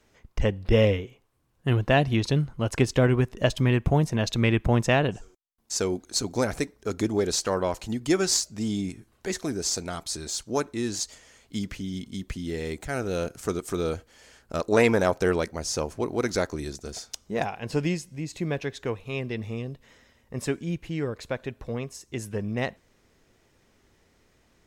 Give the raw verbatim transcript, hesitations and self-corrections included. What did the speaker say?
today. And with that, Houston, let's get started with estimated points and estimated points added. So, so Glenn, I think a good way to start off, can you give us the basically the synopsis? What is E P, E P A, kind of the for the for the uh, layman out there like myself? What what exactly is this? Yeah, and so these these two metrics go hand in hand, and so E P, or expected points, is the net